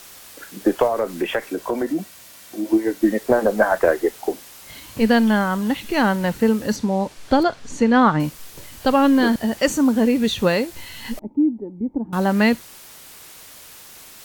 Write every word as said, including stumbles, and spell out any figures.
بتعرض بشكل كوميدي وبنتمنى انها تعجبكم. اذا عم نحكي عن فيلم اسمه طلق صناعي. طبعا اسم غريب شوي، اكيد بيطرح علامات